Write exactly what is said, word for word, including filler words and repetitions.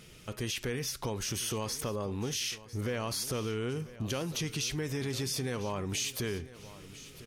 Ateşperest komşusu hastalanmış ve hastalığı can çekişme derecesine varmıştı.